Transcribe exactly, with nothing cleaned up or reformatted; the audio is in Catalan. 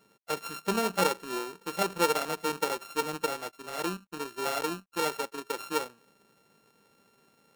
El sistema operatiu és el programa que interacciona entre el maquinari, l'usuari i les aplicacions.